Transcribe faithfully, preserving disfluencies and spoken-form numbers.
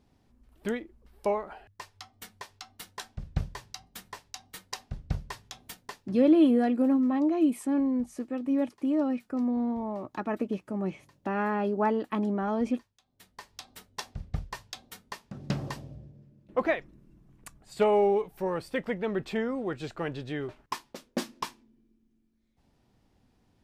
three, four. Yo he leído algunos mangas y son súper divertidos. Es como, aparte que es como está igual animado de cierto. Okay, so for stick click number two, we're just going to do